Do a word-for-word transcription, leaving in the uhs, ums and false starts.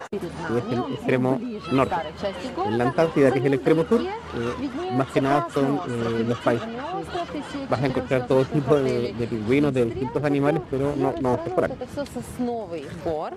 es el extremo norte. En la Antártida, que es el extremo sur, eh, más que nada son eh, los países. Vas a encontrar todo tipo de, de pingüinos, de distintos animales, pero no, no vamos a explorar.